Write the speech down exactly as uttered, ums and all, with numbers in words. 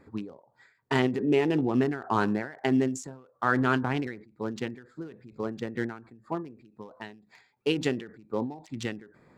wheel. And man and woman are on there, and then so are non-binary people and gender fluid people and gender non-conforming people and agender people, multi-gender